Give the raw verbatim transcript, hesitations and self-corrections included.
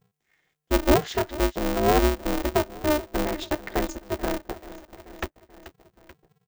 Die Hofstatt liegt im Norden und überwuchert von der Stadtgrenze zu Elberfeld.